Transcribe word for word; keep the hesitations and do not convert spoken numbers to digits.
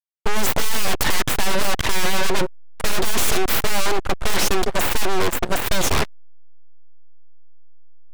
These stereotypes are working on a progressing flow in proportion to the fullness of the fissure.